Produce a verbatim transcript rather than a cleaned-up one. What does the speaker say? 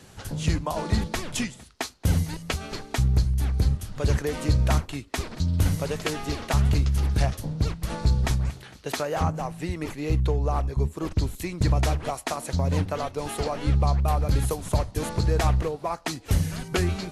de Maurício. Pode acreditar que, pode acreditar que, é. Da espraiada vi, me criei, tô lá, nego fruto sim de Madagascar. Se é quarenta ladrão, sou Alibaba, na missão só Deus poderá provar que bem